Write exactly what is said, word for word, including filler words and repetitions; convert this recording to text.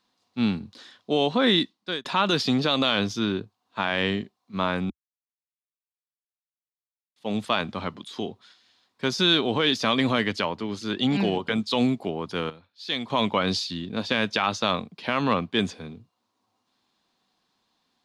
嗯，我会对他的形象当然是还蛮风范，都还不错。可是我会想到另外一个角度是英国跟中国的现况关系，嗯、那现在加上 Cameron 变成